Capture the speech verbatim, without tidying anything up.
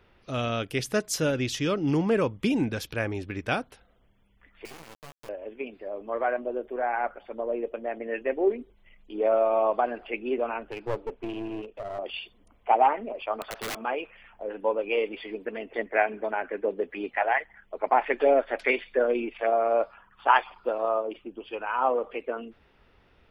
Uh, aquesta és l'edició número vint dels premis, veritat? Sí, és vint. Ens vam haver d'aturar per la maleïda pandèmia des d'avui i uh, van seguir donant el vot de pi uh, cada any, això no s'ha fet mai, els bodeguers i l'Ajuntament sempre han donat el vot de pi cada any. El que passa que la festa i l'acte institucional feta en